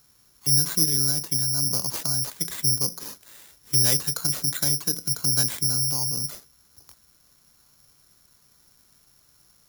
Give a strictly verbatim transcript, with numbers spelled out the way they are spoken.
Initially writing a number of science fiction books, he later concentrated on conventional novels.